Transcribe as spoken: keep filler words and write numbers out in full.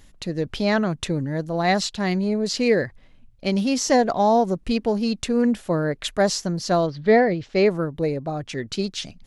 to the piano tuner the last time he was here, and he said all the people he tuned for expressed themselves very favorably about your teaching.